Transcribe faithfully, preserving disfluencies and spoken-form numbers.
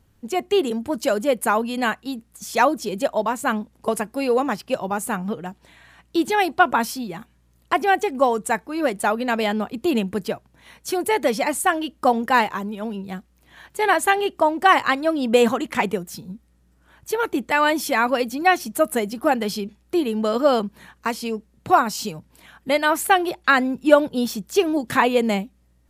这地灵不久，这查某囡仔伊小姐这乌巴桑五十几岁，我嘛是叫乌巴桑好啦。伊即摆伊爸爸死啊，啊即摆这五十几岁查某囡仔要安怎？伊地灵不久，像这就是爱送去公家安养院啊。这若送去公家安养院，袂互你开着钱。即摆伫台湾社会真正是足侪即款，就是地灵无好，也是有破相，然后送去安养院是政府开恩的。